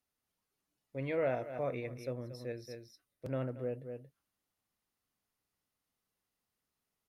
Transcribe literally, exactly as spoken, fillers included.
When you're at a party and someone says banana bread